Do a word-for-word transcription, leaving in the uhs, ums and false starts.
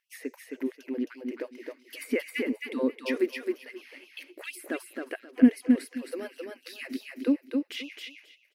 l'ultimo di Pronto, che si è tenuto giovedì, e questa volta la risposta alla domanda chi ha vinto